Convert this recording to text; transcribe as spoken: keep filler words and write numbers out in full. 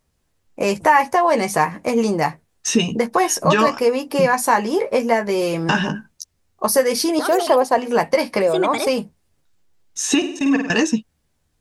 Eh, está, está buena esa, es linda. Sí, Después, otra yo, que vi que va a salir es la de, mm, ajá, o sea, de Ginny y George ya va a salir la tres creo, ¿no? Sí. sí, sí, me parece.